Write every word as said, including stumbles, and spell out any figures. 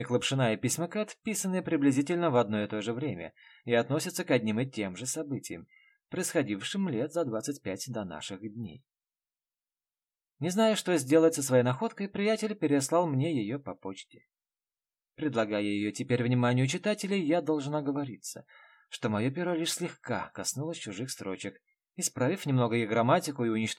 Лапшина и Письмокат вписаны приблизительно в одно и то же время и относятся к одним и тем же событиям, происходившим лет за двадцать пять до наших дней. Не зная, что сделать со своей находкой, приятель переслал мне ее по почте. Предлагая ее теперь вниманию читателей, я должен оговориться, что мое перо лишь слегка коснулось чужих строчек, исправив немного их грамматику и уничтожив